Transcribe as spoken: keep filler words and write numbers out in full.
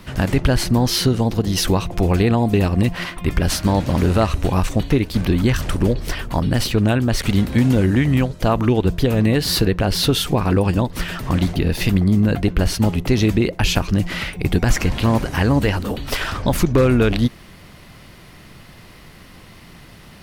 Un déplacement ce vendredi soir pour l'élan béarnais, déplacement dans le Var pour affronter l'équipe de Hyères-Toulon. En nationale masculine un, l'Union Tarbes-Lourdes-Pyrénées se déplace ce soir à Lorient. En Ligue féminine, déplacement du T G B à Charnay et de Basketland à Landerneau. En football, Ligue